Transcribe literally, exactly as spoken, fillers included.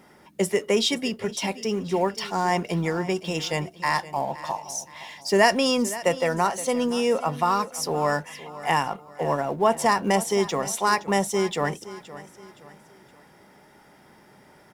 is that they should be protecting your time and your vacation at all costs. So that means that they're not sending you a Vox or uh, or a WhatsApp message or a Slack message or an